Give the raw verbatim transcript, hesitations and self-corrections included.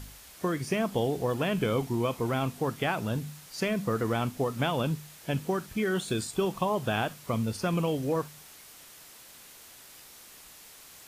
For example, Orlando grew up around Fort Gatlin, Sanford around Fort Mellon, and Fort Pierce is still called that from the Seminole War.